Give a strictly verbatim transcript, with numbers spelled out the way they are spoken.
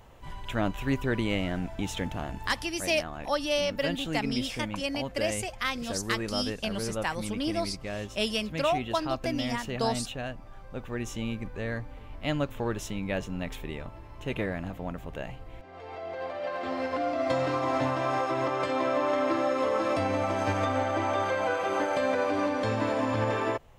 It's around three thirty a.m. Eastern Time. Aquí dice, right oye, Brendita, mi hija tiene trece años really aquí en los really Estados Unidos. Ella entró so cuando tenía dos. Look forward to seeing you there, and look forward to seeing you guys in the next video. Take care and have a wonderful day.